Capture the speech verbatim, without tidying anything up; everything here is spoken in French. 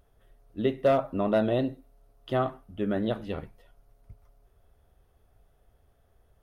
L'État n'en amène qu'un de manière directe.